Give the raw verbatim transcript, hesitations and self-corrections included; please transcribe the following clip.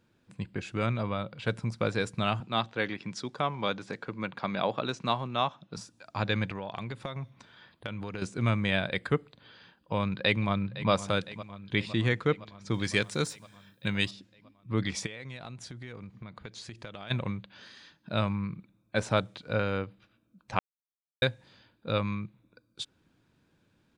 nicht beschwören, aber schätzungsweise erst nach, nachträglich hinzukam, weil das Equipment kam ja auch alles nach und nach. Es hat er mit Raw angefangen, dann wurde es immer mehr equipped und irgendwann war es halt richtig equipped, so wie es jetzt ist, nämlich wirklich sehr enge Anzüge und man quetscht sich da rein und ähm, es hat äh, Teile, ähm,